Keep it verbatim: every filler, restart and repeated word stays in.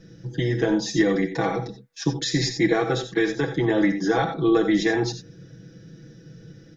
confidencialitat subsistirà després de finalitzar la vigència.